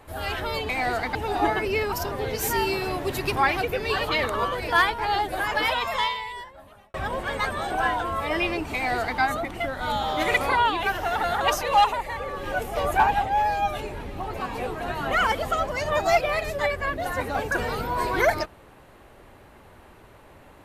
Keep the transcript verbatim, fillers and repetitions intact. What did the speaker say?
Hi, honey. How are you? So good to see you. Would you give me a hug for me? Bye, guys. I don't even care. I got a picture of... You're gonna cry. You gotta... Yes, you are. So sorry. No, I just saw the way that my leg hurts. You're good.